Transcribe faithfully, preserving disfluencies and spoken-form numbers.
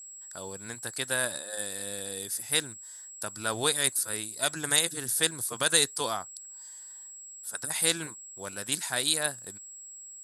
او ان انت كده آه، في حلم. طب لو وقعت في قبل ما يقفل الفيلم فبدأت تقع، فده حلم ولا دي الحقيقة؟